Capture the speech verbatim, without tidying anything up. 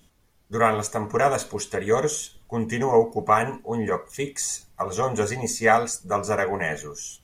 Durant les temporades posteriors continua ocupant un lloc fix als onzes inicials dels aragonesos.